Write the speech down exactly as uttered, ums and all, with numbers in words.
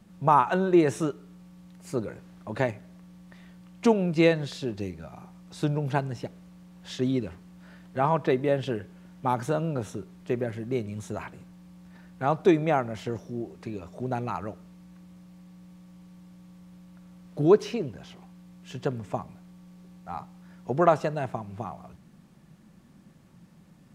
马恩烈士四个人 ，OK， 中间是这个孙中山的像，十一的时候，然后这边是马克思恩格斯，这边是列宁斯大林，然后对面呢是湖这个湖南腊肉。国庆的时候是这么放的，啊，我不知道现在放不放了。